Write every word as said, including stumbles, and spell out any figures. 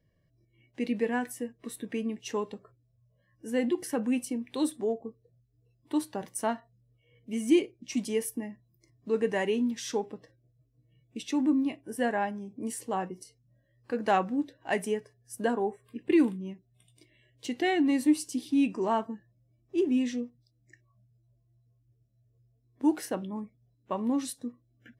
перебираться по ступеням четок. Зайду к событиям то сбоку, то с торца. Везде чудесное, благодарение, шепот. Еще бы мне заранее не славить, когда обут, одет, здоров и при уме. Читаю наизусть стихи и главы, и вижу. Бог со мной по множеству